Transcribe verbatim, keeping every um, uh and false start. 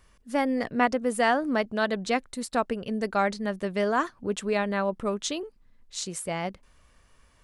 Then Mademoiselle might not object to stopping in the garden of the villa, which we are now approaching, she said.